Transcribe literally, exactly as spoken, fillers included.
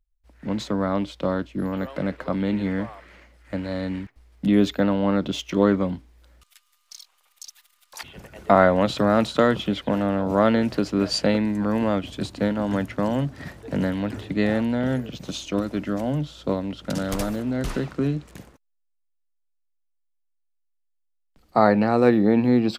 Once the round starts, you're gonna, gonna come in here, and then you're just gonna want to destroy them. Alright, once the round starts, you just want to run into the same room I was just in on my drone, and then once you get in there, just destroy the drones. So I'm just gonna run in there quickly. Alright, now that you're in here, just